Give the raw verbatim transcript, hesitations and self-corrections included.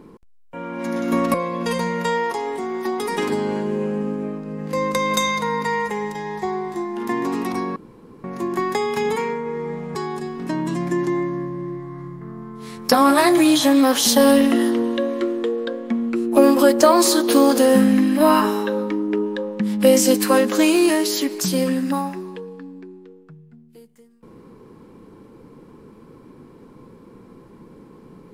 Dans la nuit je marche seule, ombre danse autour de moi, les étoiles brillent subtilement.